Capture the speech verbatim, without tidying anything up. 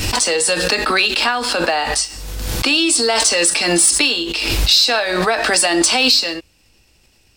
letters of the Greek alphabet. These letters can speak, show representation,